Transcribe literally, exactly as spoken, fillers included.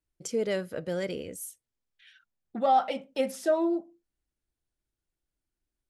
intuitive abilities? Well, it, it's so